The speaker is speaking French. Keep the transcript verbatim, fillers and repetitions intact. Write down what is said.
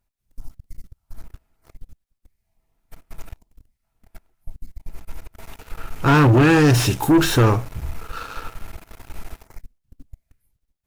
Ah ouais, c'est cool ça.